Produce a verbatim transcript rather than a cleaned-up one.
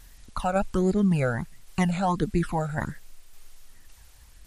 caught up the little mirror, and held it before her.